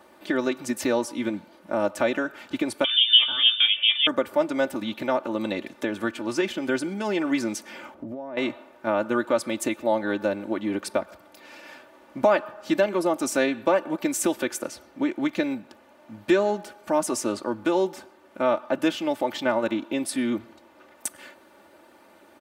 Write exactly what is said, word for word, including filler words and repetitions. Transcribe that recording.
your latency tails even uh, tighter. You can spend but fundamentally, you cannot eliminate it. There's virtualization. There's a million reasons why uh, the request may take longer than what you'd expect. But he then goes on to say, but we can still fix this. We, we can build processes or build uh, additional functionality into